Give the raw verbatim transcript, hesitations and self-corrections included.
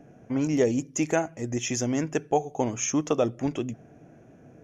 La famiglia Ittica è decisamente poco conosciuta dal punto di vista storico.